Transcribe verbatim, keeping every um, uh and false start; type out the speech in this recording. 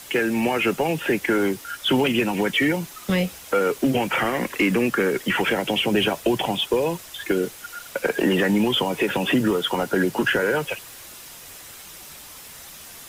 qu'elle, moi je pense, c'est que souvent ils viennent en voiture oui. euh, ou en train, et donc euh, il faut faire attention déjà au transport, parce que euh, les animaux sont assez sensibles à ce qu'on appelle le coup de chaleur.